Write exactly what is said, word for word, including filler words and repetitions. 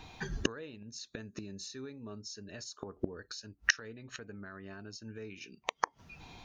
"Brain" spent the ensuing months in escort works and training for the Marianas invasion.